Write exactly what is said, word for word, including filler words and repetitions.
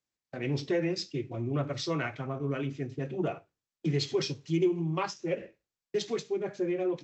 Saben ustedes que cuando una persona ha acabado la licenciatura y después obtiene un máster, después puede acceder a lo que